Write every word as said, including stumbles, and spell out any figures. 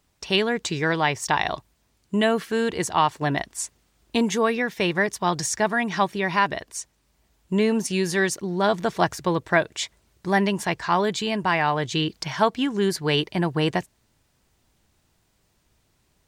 tailored to your lifestyle. No food is off limits. Enjoy your favorites while discovering healthier habits. Noom's users love the flexible approach, blending psychology and biology to help you lose weight in a way that's